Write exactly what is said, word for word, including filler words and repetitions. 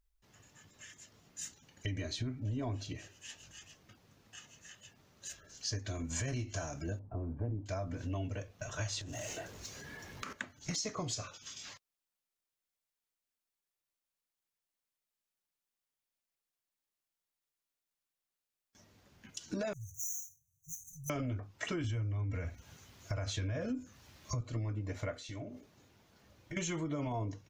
Et bien sûr, ni entier. C'est un véritable, un véritable nombre rationnel. Et c'est comme ça. La donne plusieurs nombres rationnels, autrement dit des fractions, et je vous demande